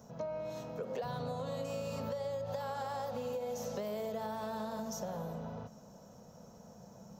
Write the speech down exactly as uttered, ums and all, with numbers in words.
Proclamo libertad y esperanza.